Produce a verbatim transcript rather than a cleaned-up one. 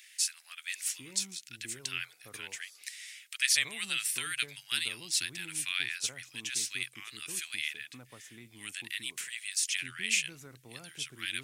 and a lot of influence. It was a different time in the country. But they say more than a third of millennials identify as religiously unaffiliated, more than any previous generation. And there's a write-up